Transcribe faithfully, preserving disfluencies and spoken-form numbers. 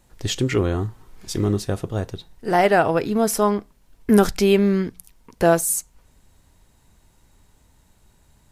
Das stimmt schon, ja. Ist immer noch sehr verbreitet. Leider, aber ich muss sagen, nachdem das